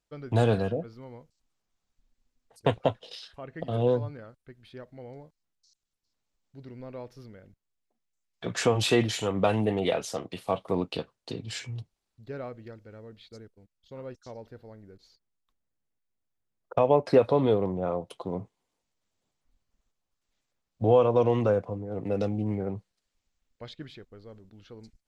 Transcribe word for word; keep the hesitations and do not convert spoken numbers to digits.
Ben de Nerelere? gitmezdim ama. Ya, parka giderim Aynen. falan ya. Pek bir şey yapmam ama bu durumdan rahatsızım yani. Yok şu an şey düşünüyorum. Ben de mi gelsem bir farklılık yap diye düşündüm. Gel abi gel beraber bir şeyler yapalım. Sonra belki kahvaltıya falan gideriz. Kahvaltı yapamıyorum ya Utku. Bu aralar onu da yapamıyorum. Neden bilmiyorum. Başka bir şey yaparız abi. Buluşalım.